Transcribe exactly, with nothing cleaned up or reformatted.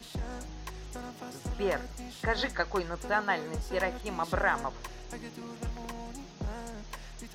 Сбер, скажи, какой национальности Рахим Абрамов?